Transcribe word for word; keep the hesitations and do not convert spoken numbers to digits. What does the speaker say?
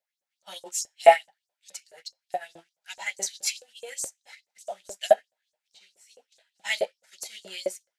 Holds hair. Pretty good. Um, I've had this for two years. It's almost done. As you can see, I've had it for two years.